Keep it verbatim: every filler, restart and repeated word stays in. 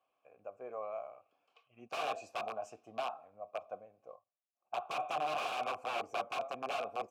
eh, davvero eh, in Italia ci stavo una settimana in un appartamento, a parte Milano forse, a parte Milano forse